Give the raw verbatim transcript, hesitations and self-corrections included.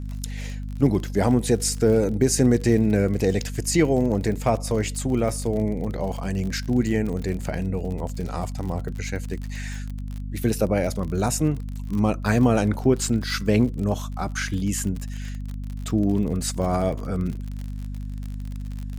Nun gut, wir haben uns jetzt äh, ein bisschen mit, den, äh, mit der Elektrifizierung und den Fahrzeugzulassungen und auch einigen Studien und den Veränderungen auf den Aftermarket beschäftigt. Ich will es dabei erstmal belassen, mal einmal einen kurzen Schwenk noch abschließend tun, und zwar ähm,